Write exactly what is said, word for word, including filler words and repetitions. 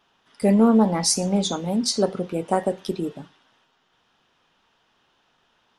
Que no amenaci més o menys la propietat adquirida.